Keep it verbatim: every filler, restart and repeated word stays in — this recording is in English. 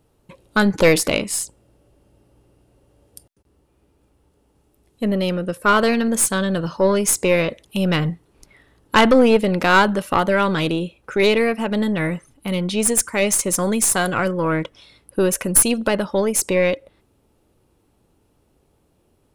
on Thursdays. In the name of the Father, and of the Son, and of the Holy Spirit. Amen. I believe in God, the Father Almighty, creator of heaven and earth, and in Jesus Christ, his only Son, our Lord, who was conceived by the Holy Spirit,